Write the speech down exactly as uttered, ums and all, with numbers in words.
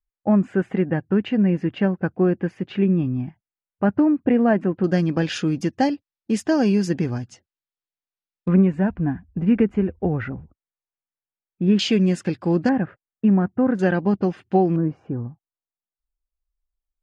Он сосредоточенно изучал какое-то сочленение. Потом приладил туда небольшую деталь и стал ее забивать. Внезапно двигатель ожил. Еще несколько ударов, и мотор заработал в полную силу.